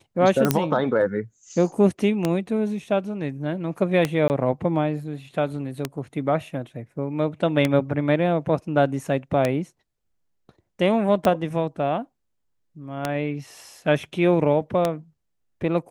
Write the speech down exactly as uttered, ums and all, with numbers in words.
Eu acho Espero voltar assim, em breve. eu curti muito os Estados Unidos, né? Nunca viajei à Europa, mas os Estados Unidos eu curti bastante, velho. Foi o meu também, minha primeira oportunidade de sair do país. Tenho vontade de voltar, mas acho que Europa, pela